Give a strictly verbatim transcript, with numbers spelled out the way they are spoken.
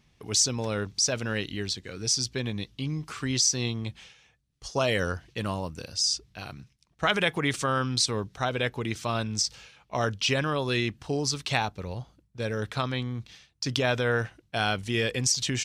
was similar seven or eight years ago. This has been an increasing player in all of this. Um, private equity firms or private equity funds are generally pools of capital that are coming together uh, via institutional